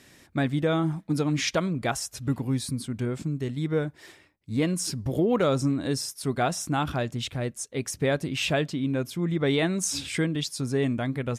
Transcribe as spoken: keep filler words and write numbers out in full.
mal wieder unseren Stammgast begrüßen zu dürfen. Der liebe Jens Brodersen ist zu Gast, Nachhaltigkeitsexperte. Ich schalte ihn dazu. Lieber Jens, schön dich zu sehen. Danke, dass